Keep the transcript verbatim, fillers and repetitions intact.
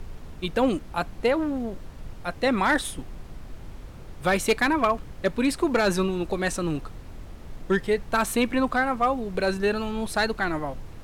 Então, até o até março vai ser carnaval. É por isso que o Brasil não, não começa nunca. Porque tá sempre no carnaval. O brasileiro não, não sai do carnaval.